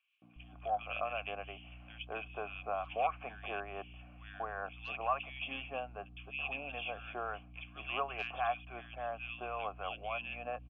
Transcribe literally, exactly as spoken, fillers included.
form their own identity. There's this uh, morphing period where there's a lot of confusion. The, the tween isn't sure if he's really attached to his parents still as a one unit,